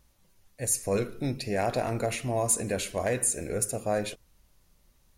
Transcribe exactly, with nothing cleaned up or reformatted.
Es folgten Theaterengagements in der Schweiz, in Österreich.